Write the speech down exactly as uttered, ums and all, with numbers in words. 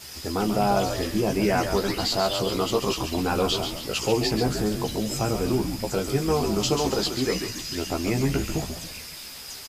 Demandas del día a día pueden pasar sobre nosotros como una losa. Los hobbies emergen como un faro de luz, ofreciendo no solo un respiro, sino también un refugio.